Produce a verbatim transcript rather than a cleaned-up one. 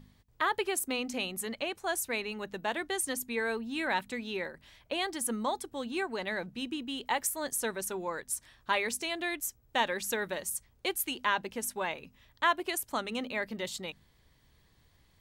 Abacus maintains an A plus rating with the Better Business Bureau year after year and is a multiple-year winner of B B B Excellent Service Awards. Higher standards, better service. It's the Abacus way. Abacus Plumbing and Air Conditioning.